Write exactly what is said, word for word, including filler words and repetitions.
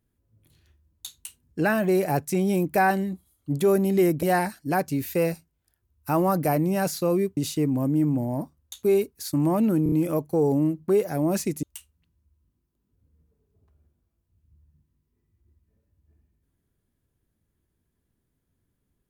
Lánrè àti Yínká ń jó nílé Gàníyà láti fẹ́. Àwọn Gàníyà sọ wípé kì í ṣe mọ̀-mí-mọ̀-ọ́ pé Sùmọ́nù ni ọkọ òun pé àwọn sì ti.